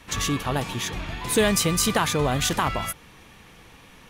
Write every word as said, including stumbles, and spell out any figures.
只是一条赖皮蛇。虽然前期大蛇丸是大 boss。